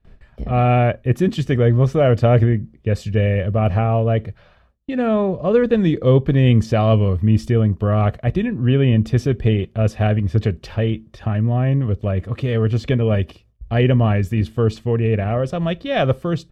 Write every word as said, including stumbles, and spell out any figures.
Yeah. Uh, it's interesting. Like Melissa and I were talking yesterday about how, like, you know, other than the opening salvo of me stealing Brock, I didn't really anticipate us having such a tight timeline with like, okay, we're just going to like itemize these first forty-eight hours. I'm like, yeah, the first